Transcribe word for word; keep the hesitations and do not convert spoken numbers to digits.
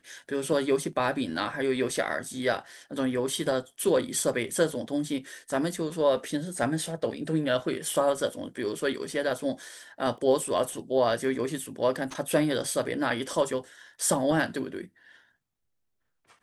比如说游戏把柄呐、啊，还有游戏耳机啊，那种游戏的座椅设备这种东西，咱们就是说平时咱们刷抖音都应该会刷到这种，比如说有些那种呃博主啊、主播啊，就游戏主播看他专业的设备那一套就上万，对不对？